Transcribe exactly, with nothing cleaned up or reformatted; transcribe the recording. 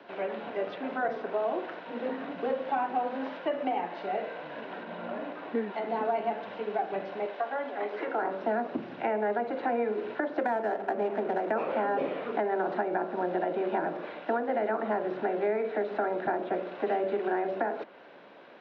It's reversible with pot holders to match it. And now I have to figure out what to make for her. Two glass now, and I'd like to tell you first about a, an apron that I don't have, and then I'll tell you about the one that I do have. The one that I don't have is my very first sewing project that I did when I was about